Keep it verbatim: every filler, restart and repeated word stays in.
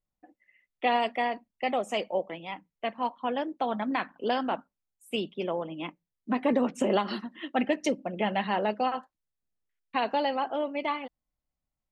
กระกระกระโดดใส่อกอะไรเงี้ยแต่พอเขาเริ่มโตน้ำหนักเริ่มแบบสี่กิโลอะไรเงี้ยมันกระโดดใส่เรามันก็จุกเหมือนกันนะคะแล้วก็ค่ะก็เลยว่าเออไม่ได้